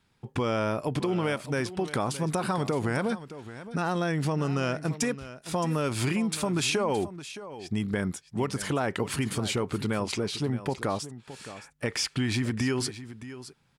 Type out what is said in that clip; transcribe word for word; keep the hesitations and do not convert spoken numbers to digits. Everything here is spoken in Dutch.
Op, uh, op het onderwerp van deze podcast, want daar gaan we het over hebben. Naar aanleiding van een, uh, een tip van uh, Vriend van de Show. Als je het niet bent, wordt het gelijk op vriendvandeshow.nl slash slimme podcast. Exclusieve deals